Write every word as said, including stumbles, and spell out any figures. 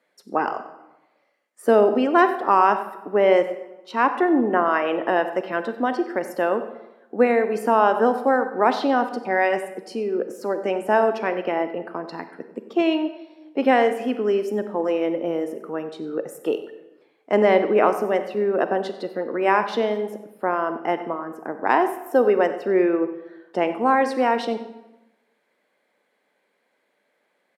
as well. So we left off with chapter nine of The Count of Monte Cristo, where we saw Villefort rushing off to Paris to sort things out, trying to get in contact with the king, because he believes Napoleon is going to escape. And then we also went through a bunch of different reactions from Edmond's arrest. So we went through Danglars' reaction,